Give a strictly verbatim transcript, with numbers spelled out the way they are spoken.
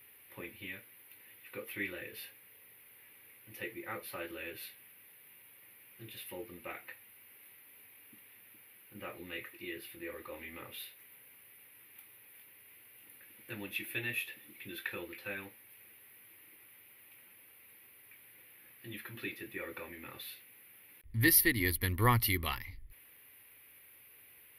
point here, you've got three layers. And take the outside layers and just fold them back. And that will make the ears for the origami mouse. Then once you've finished, you can just curl the tail. And you've completed the origami mouse. This video has been brought to you by